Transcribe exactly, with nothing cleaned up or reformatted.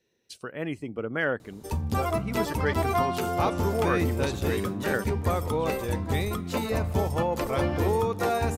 for anything but American, but he was a great composer. After the war, he was a great American composer.